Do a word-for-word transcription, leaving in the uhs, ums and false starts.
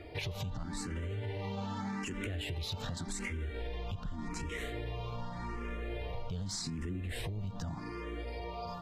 Chauffé par le soleil, je cache les secrets obscurs et primitifs. Des récits venus du fond des temps,